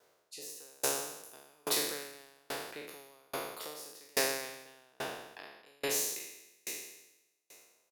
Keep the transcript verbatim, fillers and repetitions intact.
just uh, uh, to bring people uh, closer together. And uh, it's